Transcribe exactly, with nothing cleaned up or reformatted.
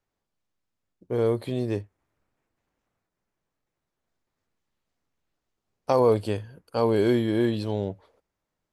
Euh, aucune idée. Ah ouais, ok. Ah ouais, eux, eux, ils ont.